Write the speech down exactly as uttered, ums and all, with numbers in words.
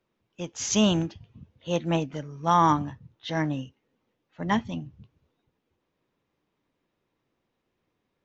It seemed he had made the long journey for nothing.